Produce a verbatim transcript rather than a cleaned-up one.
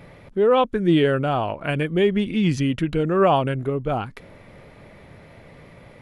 We're up in the air now, and it may be easy to turn around and go back.